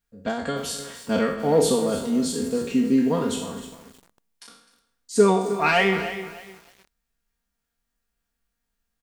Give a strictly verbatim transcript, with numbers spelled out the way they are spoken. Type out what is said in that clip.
backups that are also lefties if their Q B one is one. So I